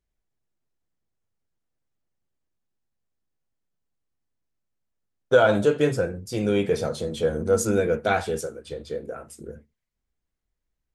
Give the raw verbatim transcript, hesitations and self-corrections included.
对啊，你就变成进入一个小圈圈，都是那个大学生的圈圈这样子。